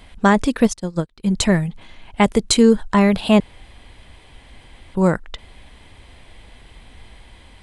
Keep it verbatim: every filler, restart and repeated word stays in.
Monte Cristo looked in turn at the two iron hands. Worked.